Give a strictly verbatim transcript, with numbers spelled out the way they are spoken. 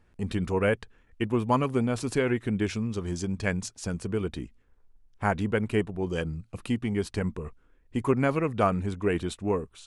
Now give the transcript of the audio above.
In Tintoret, it was one of the necessary conditions of his intense sensibility. Had he been capable, then, of keeping his temper, he could never have done his greatest works.